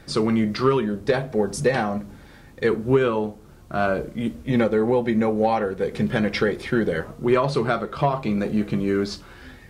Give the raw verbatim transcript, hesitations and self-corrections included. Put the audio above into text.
So when you drill your deck boards down, it will, uh, you, you know, there will be no water that can penetrate through there. We also have a caulking that you can use.